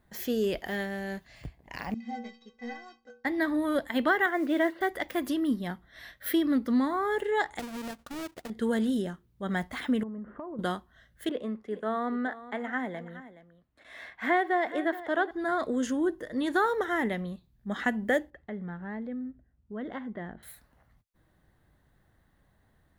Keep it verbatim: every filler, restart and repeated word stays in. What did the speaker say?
في آه عن هذا الكتاب أنه عبارة عن دراسات أكاديمية في مضمار العلاقات الدولية وما تحمل من فوضى في الانتظام العالمي. هذا إذا افترضنا وجود نظام عالمي محدد المعالم والأهداف.